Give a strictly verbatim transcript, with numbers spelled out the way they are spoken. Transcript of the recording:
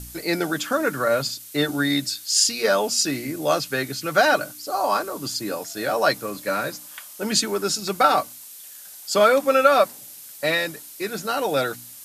In the return address, it reads C L C, Las Vegas, Nevada. So, oh, I know the C L C. I like those guys. Let me see what this is about. So I open it up, and it is not a letter